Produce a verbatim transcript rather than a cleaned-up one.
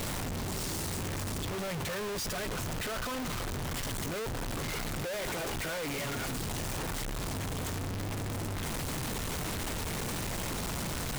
So we can turn this tight with the truck on? Nope. Back up, try again.